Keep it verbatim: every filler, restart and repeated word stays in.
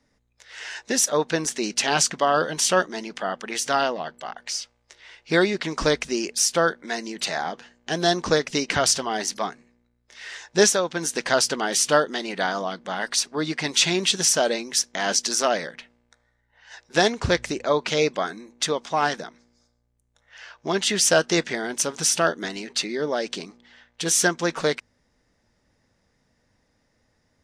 This opens the Taskbar and Start Menu Properties dialog box. Here you can click the Start Menu tab and then click the Customize button. This opens the Customize Start Menu dialog box where you can change the settings as desired. Then click the OK button to apply them. Once you've set the appearance of the Start menu to your liking, just simply click